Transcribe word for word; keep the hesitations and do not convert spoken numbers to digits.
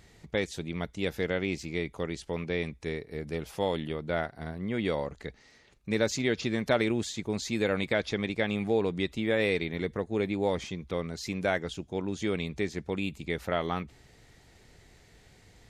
Un pezzo di Mattia Ferraresi, che è il corrispondente eh, del Foglio da uh, New York. Nella Siria occidentale i russi considerano i cacci americani in volo obiettivi aerei. Nelle procure di Washington si indaga su collusioni e intese politiche fra l'ant-